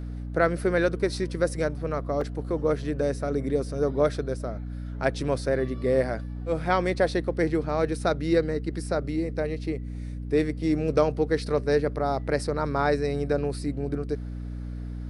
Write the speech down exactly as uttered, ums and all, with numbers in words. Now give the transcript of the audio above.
pra mim foi melhor do que se eu tivesse ganhado por nocaute, porque eu gosto de dar essa alegria ao Santos, eu gosto dessa atmosfera de guerra. Eu realmente achei que eu perdi o round, eu sabia, minha equipe sabia, então a gente teve que mudar um pouco a estratégia para pressionar mais ainda no segundo e no terceiro.